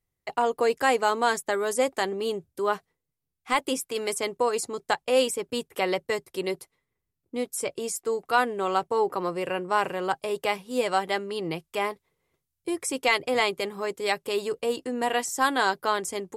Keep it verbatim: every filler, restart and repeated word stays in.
alkoi kaivaa maasta Rosettan minttua. Hätistimme sen pois, mutta ei se pitkälle pötkinyt. Nyt se istuu kannolla Poukamovirran varrella eikä hievahda minnekään. Yksikään eläintenhoitajakeiju ei ymmärrä sanaakaan sen